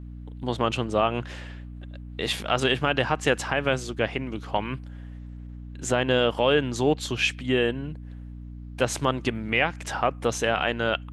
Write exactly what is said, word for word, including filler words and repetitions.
muss man schon sagen. Ich, also ich meine, der hat es ja teilweise sogar hinbekommen, seine Rollen so zu spielen, dass man gemerkt hat, dass er eine